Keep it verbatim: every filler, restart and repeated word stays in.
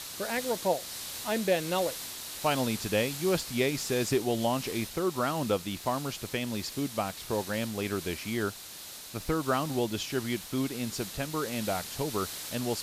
For AgriPulse, I'm Ben Nuelle. Finally today, U S D A says it will launch a third round of the Farmers to Families Food Box program later this year. The third round will distribute food in September and October and will